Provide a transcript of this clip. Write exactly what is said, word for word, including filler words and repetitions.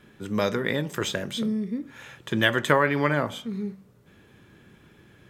his mother and for Samson, mm-hmm. to never tell anyone else. Mm-hmm.